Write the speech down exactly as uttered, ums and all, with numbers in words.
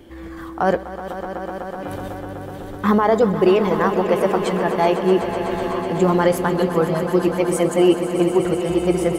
और हमारा जो ब्रेन है ना वो कैसे फंक्शन करता है कि जो हमारा स्पाइनल कॉर्ड है वो जितने भी सेंसरी इनपुट होते हैं, जितने भी